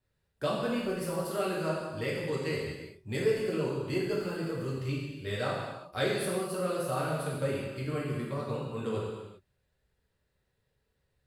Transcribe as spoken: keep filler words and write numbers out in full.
Company పది సంవత్సరాలుగా లేకపోతే, నివేదికలో దీర్ఘకాలిక వృద్ధి లేదా ఐదు సంవత్సరాల సారాంశంపై ఇటువంటి విభాగం ఉండవదు.